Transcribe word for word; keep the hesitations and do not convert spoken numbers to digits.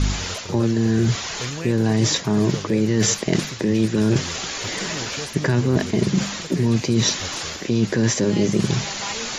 Honor, realize far greater than believer, recover and motives vehicle servicing.